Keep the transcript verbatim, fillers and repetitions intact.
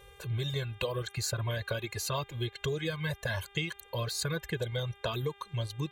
million dollar की सरमायाकारी के साथ विक्टोरिया में तहकीक और सनत के दरमियान ताल्लुक मजबूत